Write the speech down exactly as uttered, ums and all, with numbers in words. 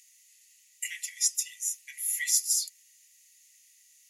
clenching his teeth and fists.